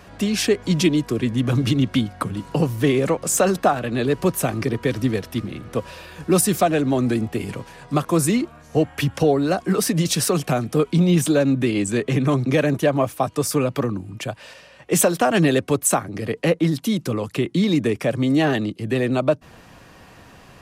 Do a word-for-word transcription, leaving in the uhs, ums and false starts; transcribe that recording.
i genitori di bambini piccoli, ovvero saltare nelle pozzanghere per divertimento. Lo si fa nel mondo intero, ma così o pipolla lo si dice soltanto in islandese e non garantiamo affatto sulla pronuncia. E saltare nelle pozzanghere è il titolo che Ilide Carmignani ed Elena Bat-